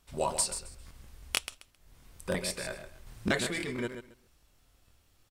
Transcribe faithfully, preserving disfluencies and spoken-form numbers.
Watson. Thanks, Dad. Next week I'm gonna...